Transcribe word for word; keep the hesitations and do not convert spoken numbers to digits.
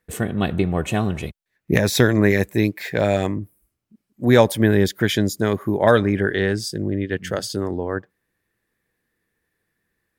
it might be more challenging. Yeah, certainly. I think um, we ultimately as Christians know who our leader is, and we need to trust in the Lord.